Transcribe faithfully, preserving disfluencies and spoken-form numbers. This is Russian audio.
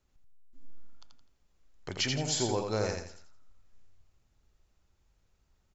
почему все лагает?